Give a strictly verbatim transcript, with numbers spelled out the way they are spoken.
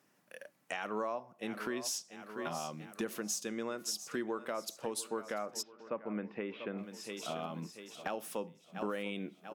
Adderall increase, Adderall, um, Adderall, different stimulants, different pre-workouts, post-workouts, supplementation, um, alpha brain